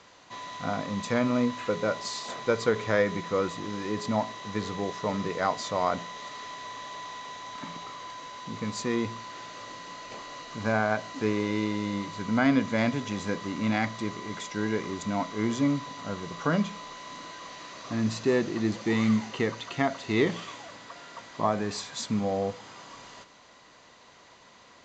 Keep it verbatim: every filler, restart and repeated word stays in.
uh, internally, but that's that's okay because it's not visible from the outside. You can see that the, so the main advantage is that the inactive extruder is not oozing over the print, and instead it is being kept capped here by this small